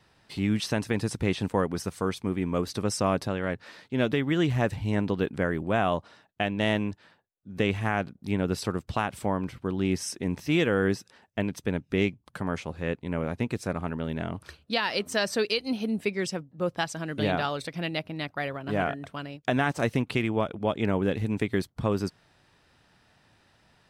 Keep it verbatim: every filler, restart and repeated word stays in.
huge sense of anticipation for it. It was the first movie most of us saw at Telluride. You know, they really have handled it very well. And then they had, you know, this sort of platformed release in theaters, and it's been a big commercial hit. You know, I think it's at one hundred million dollars now. Yeah, it's uh, so it and Hidden Figures have both passed one hundred million dollars. Yeah. They're kind of neck and neck right around one hundred twenty. Yeah. And that's, I think, Katie, what, what you know, that Hidden Figures poses